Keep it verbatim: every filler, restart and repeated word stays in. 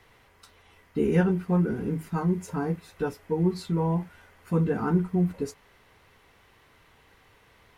Der ehrenvolle Empfang zeigt, dass Boleslaw von der Ankunft des